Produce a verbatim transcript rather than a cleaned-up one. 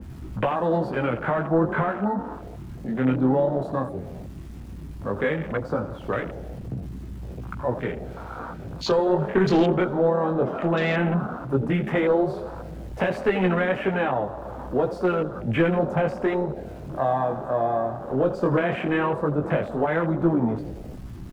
bottles in a cardboard carton, you're going to do almost nothing. Okay? Makes sense, right? Okay. So here's a little bit more on the plan, the details. Testing and rationale. What's the general testing? Uh, uh, what's the rationale for the test? Why are we doing these?